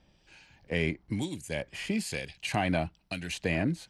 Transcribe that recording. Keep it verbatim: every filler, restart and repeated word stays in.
a move that she said China understands